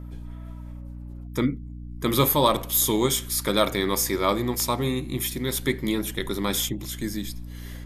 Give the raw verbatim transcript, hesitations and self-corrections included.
Tam- Estamos a falar de pessoas que se calhar têm a nossa idade e não sabem investir no S P quinhentos, que é a coisa mais simples que existe.